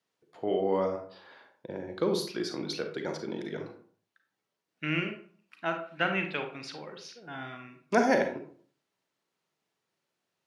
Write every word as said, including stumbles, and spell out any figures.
på eh, Ghostly som du släppte ganska nyligen. Mm. Ja, den är inte open source. Um... Nej.